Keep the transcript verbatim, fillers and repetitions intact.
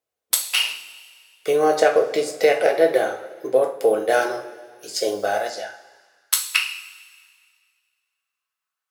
Piny ocako tic tek adada bot pol dano i ceng baraca.